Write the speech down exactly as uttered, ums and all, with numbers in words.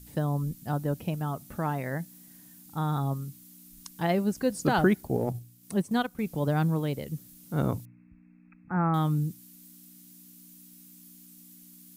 film, although it came out prior. Um, I, it was good it's stuff. The prequel. It's not a prequel. They're unrelated. Oh. Um.